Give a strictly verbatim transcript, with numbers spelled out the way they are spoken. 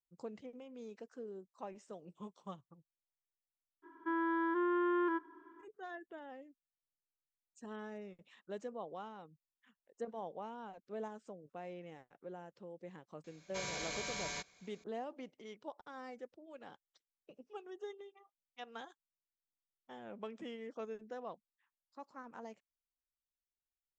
คนที่ไม่มีก็คือคอยส่งข้อความตายตายใช่แล้วจะบอกว่าจะบอกว่าเวลาส่งไปเนี่ยเวลาโทรไปหาคอลเซ็นเตอร์เนี่ยเราก็จะแบบบิดแล้วบิดอีกเพราะอายจะพูดอ่ะมันไม่ใช่ง่ายๆกันนะเออบางทีคอลเซ็นเตอร์บอกข้อความอะไร